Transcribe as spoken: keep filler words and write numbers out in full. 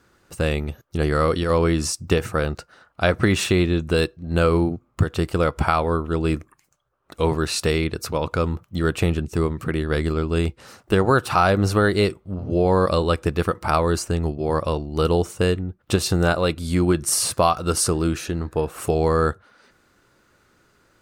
thing. You know, you're you're always different. I appreciated that no particular power really overstayed its welcome. You were changing through them pretty regularly. There were times where it wore a, like the different powers thing wore a little thin, just in that like you would spot the solution before